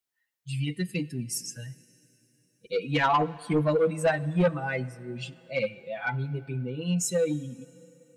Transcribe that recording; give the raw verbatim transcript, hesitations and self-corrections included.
Devia ter feito isso, sabe? É, e é algo que eu valorizaria mais hoje. É, é a minha independência e